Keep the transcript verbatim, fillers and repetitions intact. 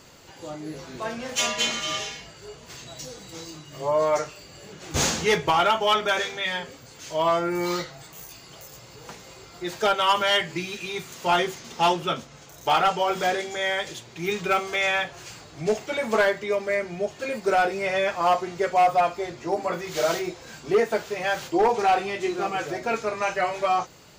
और ये बारह बॉल बेयरिंग में है और इसका नाम है डी ई फाइव थाउजेंड। बारह बॉल बेयरिंग में है, स्टील ड्रम में है, मुख्तलिफ वैरायटियों में मुख्तलिफ गरारियाँ हैं। आप इनके पास आके जो मर्जी गरारी ले सकते हैं। दो गरारियाँ जिनका मैं जिक्र करना चाहूँगा।